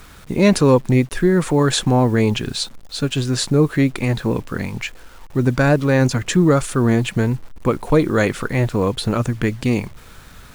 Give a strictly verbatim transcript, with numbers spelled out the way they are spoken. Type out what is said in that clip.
The antelope need three or four small ranges, such as the Snow Creek Antelope Range, where the badlands are too rough for ranchmen, but quite right for antelopes and other big game.